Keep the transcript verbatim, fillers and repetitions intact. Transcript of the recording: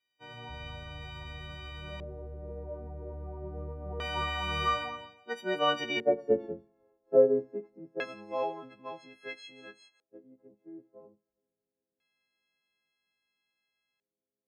Let's move on to the effects section. So there's sixty-seven Roland multi-effects units that you can choose from.